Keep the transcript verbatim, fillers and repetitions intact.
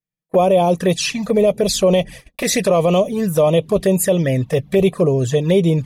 altre cinquemila persone che si trovano in zone potenzialmente pericolose nei dintorni